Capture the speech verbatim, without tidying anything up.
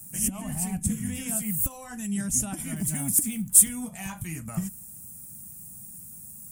So happy. You do seem a thorn in your side right now. You do seem too happy about it.